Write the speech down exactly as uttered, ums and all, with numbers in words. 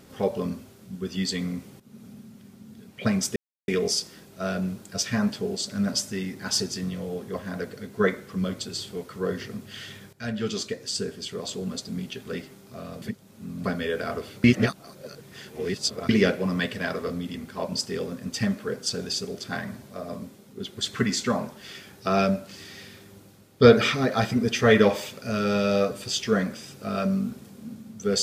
problem with using plain steels um, as hand tools, and that's the acids in your, your hand are, are great promoters for corrosion. And you'll just get the surface rust almost immediately. Uh, I made it out of, well, it's, really I'd want to make it out of a medium carbon steel and, and temper it, so this little tang um, was, was pretty strong. Um, but I, I think the trade-off uh, for strength um, versus